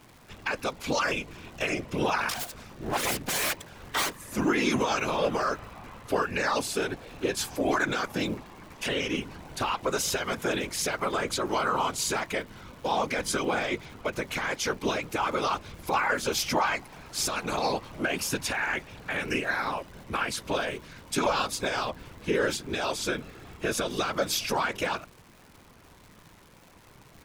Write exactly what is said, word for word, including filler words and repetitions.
At the plate, a blast. Right back, a three-run homer. For Nelson, it's four to nothing. Katie, top of the seventh inning, seven legs, a runner on second. Ball gets away, but the catcher, Blake Davila, fires a strike. Sutton Hole makes the tag and the out. Nice play. Two outs now. Here's Nelson, his eleventh strikeout